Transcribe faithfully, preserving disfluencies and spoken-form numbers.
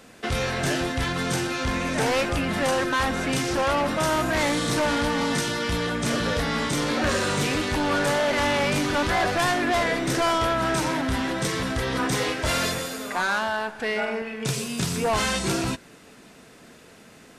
Se quiser más hizo un momento, circularei come fa il vento, capelli biondi.